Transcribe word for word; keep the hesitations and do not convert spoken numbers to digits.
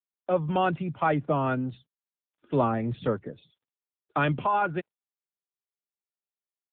of Monty Python's Flying Circus. I'm pausing.